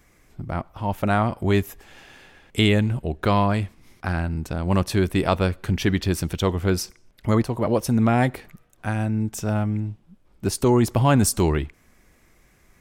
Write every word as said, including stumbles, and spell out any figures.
about half an hour with Ian or Guy and uh, one or two of the other contributors and photographers, where we talk about what's in the mag and um, the stories behind the story.